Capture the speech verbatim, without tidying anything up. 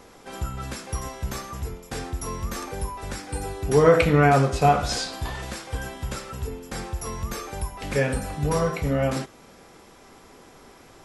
Working around the taps. Again, working around.